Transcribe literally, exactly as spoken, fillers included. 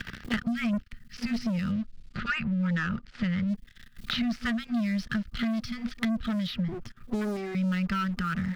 At length, Soussio, quite worn out, said, "Choose seven years of penitence and punishment, or marry my goddaughter."